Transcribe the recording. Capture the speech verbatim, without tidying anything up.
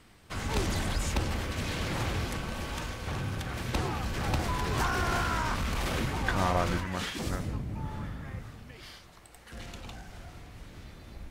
Caralho, de machinado.